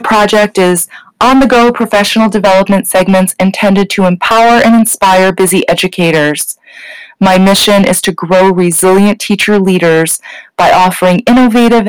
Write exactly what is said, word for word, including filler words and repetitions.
project is on-the-go professional development segments intended to empower and inspire busy educators. My mission is to grow resilient teacher leaders by offering innovative